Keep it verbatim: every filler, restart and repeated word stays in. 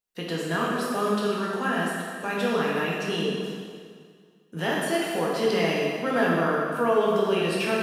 if it does not respond to the request by July nineteenth. That's it for today. Remember, for all of the latest truck